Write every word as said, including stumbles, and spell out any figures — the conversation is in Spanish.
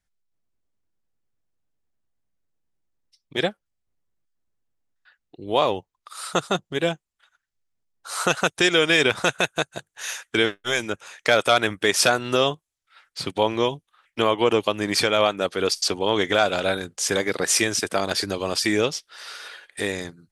Mira, wow, mira, telonero, tremendo. Claro, estaban empezando, supongo, no me acuerdo cuándo inició la banda, pero supongo que claro, ahora será que recién se estaban haciendo conocidos. Eh,